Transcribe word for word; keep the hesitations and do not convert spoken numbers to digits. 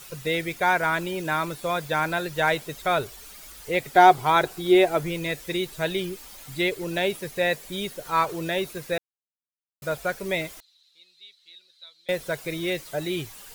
देविका रानी नामसँ जानल जाइत छल, एकटा भारतीय अभिनेत्री छलीह जे उन्नैस सए तीस आ उन्नैस सए दशकमे हिन्दी फिल्मसभमे सक्रिय छलीह।